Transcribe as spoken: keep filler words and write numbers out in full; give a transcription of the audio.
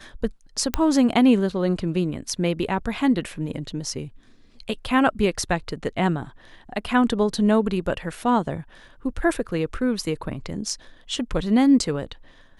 but supposing any little inconvenience may be apprehended from the intimacy, it cannot be expected that Emma, accountable to nobody but her father, who perfectly approves the acquaintance, should put an end to it,